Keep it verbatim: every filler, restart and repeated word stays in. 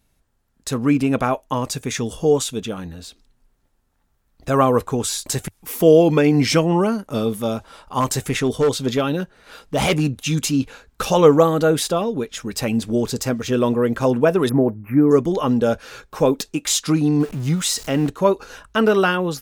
to reading about artificial horse vaginas. There are, of course, four main genres of uh, artificial horse vagina. The heavy-duty Colorado style, which retains water temperature longer in cold weather, is more durable under, quote, extreme use, end quote, and allows